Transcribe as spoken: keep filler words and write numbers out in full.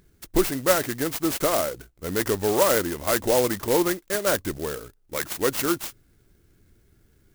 Pushing back against this tide, they make a variety of high-quality clothing and activewear, like sweatshirts,